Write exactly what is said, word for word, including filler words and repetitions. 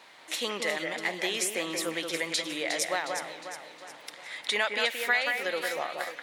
kingdom, and these things will be given to you as well. Do not be afraid, little flock,